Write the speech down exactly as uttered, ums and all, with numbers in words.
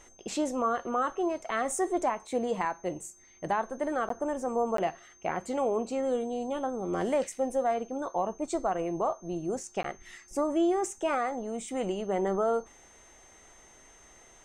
she's mar- marking it as if it actually happens. യഥാർത്ഥത്തിൽ നടക്കുന്നൊരു സംഭവം പോലെ ക്യാറ്റിന് ഓൺ ചെയ്ത് കഴിഞ്ഞ് കഴിഞ്ഞാൽ അത് നല്ല എക്സ്പെൻസീവ് ആയിരിക്കും എന്ന് ഉറപ്പിച്ച് പറയുമ്പോൾ we use can. So we use can usually whenever